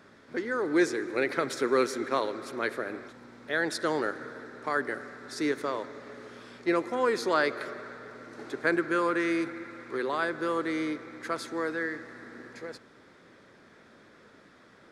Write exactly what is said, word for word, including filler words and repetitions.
But you're a wizard when it comes to rows and columns, my friend. Aaron Stoner, partner, C F O. You know, qualities like dependability, reliability, trustworthy, trust